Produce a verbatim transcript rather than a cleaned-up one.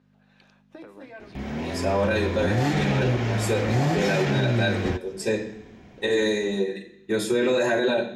Pues ahora yo también tengo el gimnasio de la una de la tarde, entonces eh, yo suelo dejar el,